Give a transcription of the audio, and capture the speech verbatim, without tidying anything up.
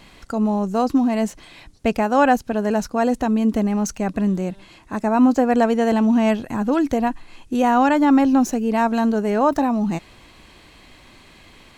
como dos mujeres pecadoras, pero de las cuales también tenemos que aprender. Acabamos de ver la vida de la mujer adúltera y ahora Yamel nos seguirá hablando de otra mujer.